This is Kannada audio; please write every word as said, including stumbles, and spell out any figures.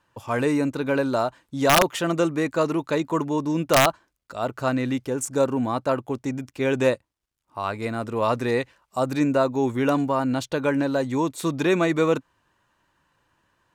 ಹಳೇ ಯಂತ್ರಗಳೆಲ್ಲ ಯಾವ್ ಕ್ಷಣದಲ್ ಬೇಕಾದ್ರೂ ಕೈಕೊಡ್ಬೋದೂಂತ ಕಾರ್ಖಾನೆಲಿ ಕೆಲ್ಸ್ಗಾರ್ರು ಮಾತಾಡ್ಕೊತಿದ್ದಿದ್ ಕೇಳ್ದೆ. ಹಾಗೇನಾದ್ರೂ ಆದ್ರೆ ಅದ್ರಿಂದಾಗೋ ವಿಳಂಬ, ನಷ್ಟಗಳ್ನೆಲ್ಲ ಯೋಚ್ಸುದ್ರೇ ಮೈಬೆವರ್ತ್.